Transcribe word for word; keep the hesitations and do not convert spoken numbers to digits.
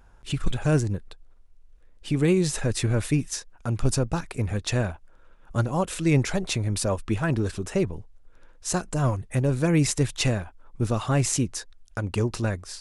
He put hers in it. He raised her to her feet and put her back in her chair, and artfully entrenching himself behind a little table, sat down in a very stiff chair with a high seat and gilt legs.